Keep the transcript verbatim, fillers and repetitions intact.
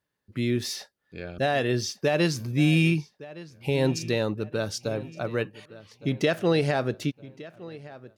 abuse. Yeah, that is that is the that is hands down the best I've I've read. You definitely have a teacher. You definitely have a